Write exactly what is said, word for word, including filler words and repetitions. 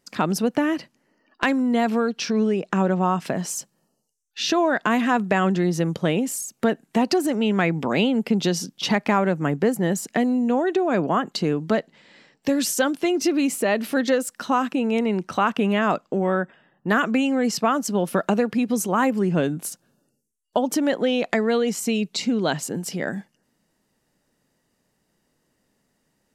comes with that, I'm never truly out of office. Sure, I have boundaries in place, but that doesn't mean my brain can just check out of my business, and nor do I want to. But there's something to be said for just clocking in and clocking out, or not being responsible for other people's livelihoods. Ultimately, I really see two lessons here.